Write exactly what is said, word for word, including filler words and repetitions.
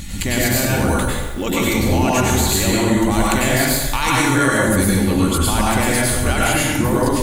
Cast Network. Looking to launch and scale your podcast? I hear everything delivers podcast production, growth,